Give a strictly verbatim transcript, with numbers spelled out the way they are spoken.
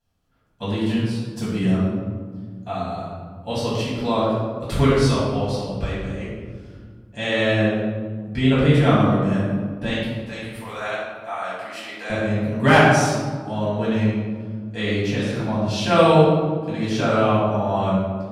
Allegiance to V M. Uh, also, Cheap Plug, a Twitter sub, also, baby. And being a Patreon member, man, thank you. Thank you for that. I appreciate that. And congrats on winning a chance to come on the show. Gonna get shout out on